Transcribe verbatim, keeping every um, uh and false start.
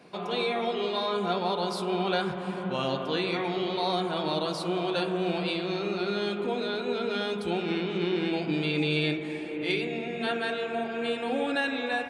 أطيعوا الله ورسوله وأطيعوا الله ورسوله إن كنتم مؤمنين إنما المؤمنون الذين